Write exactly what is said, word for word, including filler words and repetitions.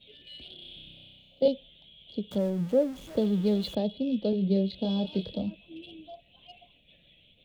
Ты типа Джой тоже девочка, Афина тоже девочка, а ты кто?